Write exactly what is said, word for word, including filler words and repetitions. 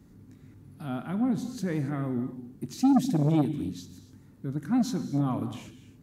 Uh, I want to say how it seems to me, at least, that the concept of knowledge